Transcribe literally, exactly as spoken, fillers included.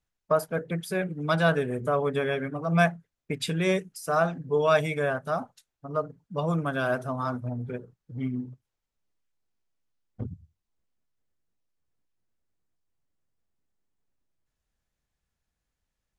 Perspective से मजा दे देता वो जगह भी। मतलब मैं पिछले साल गोवा ही गया था, मतलब बहुत मजा आया था वहां घूम के। हम्म।